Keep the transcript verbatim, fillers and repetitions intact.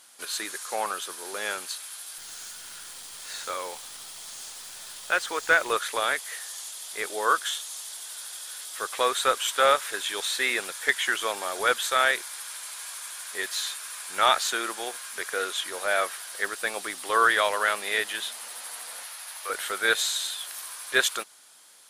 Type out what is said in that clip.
to see the corners of the lens. So that's what that looks like. It works. For close-up stuff, as you'll see in the pictures on my website, it's not suitable because you'll have, everything will be blurry all around the edges. But for this distance